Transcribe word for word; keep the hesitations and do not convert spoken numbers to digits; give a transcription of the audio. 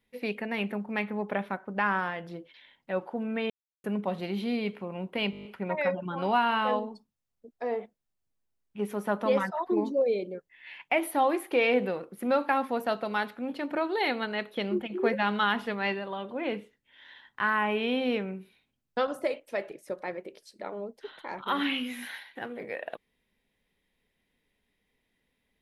fica, né? Então, como é que eu vou pra faculdade? É o comer, eu não posso dirigir por um tempo, porque meu É, carro é manual. é. Porque se fosse E é só um automático, joelho. é só o esquerdo. Se meu carro fosse automático, não tinha problema, né? Porque não tem coisa a marcha, mas é logo esse. Aí, Vamos ter, vai ter, seu pai vai ter que te dar um outro carro. ai, amiga,